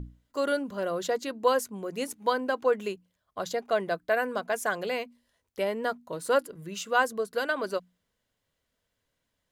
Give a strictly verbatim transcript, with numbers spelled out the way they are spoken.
करून भरवंशाची बस मदींच बंद पडली अशें कंडक्टरान म्हाका सांगलें तेन्ना कसोच विश्वास बसलोना म्हजो.